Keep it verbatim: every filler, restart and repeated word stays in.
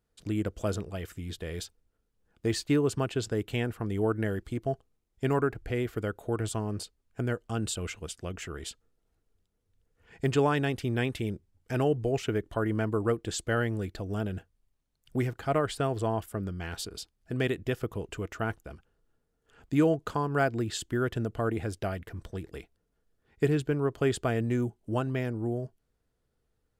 lead a pleasant life these days. They steal as much as they can from the ordinary people in order to pay for their courtesans and their unsocialist luxuries. In July nineteen nineteen, an old Bolshevik Party member wrote despairingly to Lenin, "We have cut ourselves off from the masses and made it difficult to attract them. The old comradely spirit in the party has died completely. It has been replaced by a new one-man rule